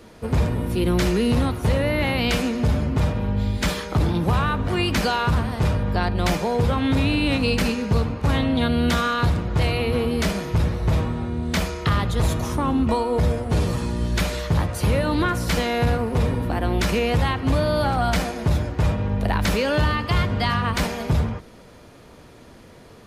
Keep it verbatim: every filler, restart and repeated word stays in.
If you don't mean nothing, I'm what we got, got no hold on me. But when you're not there, I just crumble. I tell myself I don't care that much, but I feel like I died.